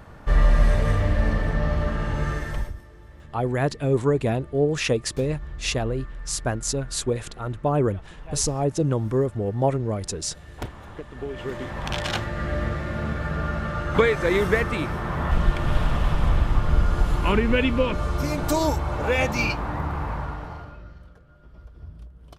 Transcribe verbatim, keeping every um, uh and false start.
I read over again all Shakespeare, Shelley, Spenser, Swift and Byron, besides a number of more modern writers. Get the boys ready. Boys, are you ready? Are you ready, boss? Team two, ready.